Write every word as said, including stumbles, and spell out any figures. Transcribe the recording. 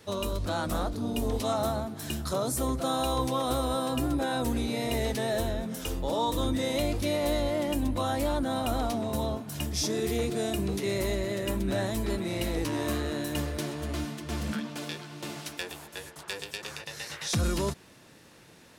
Ғана туған қызыл тауым әулиелім, ұлы мекен баянауыл, жүрегімде мәңгі менің.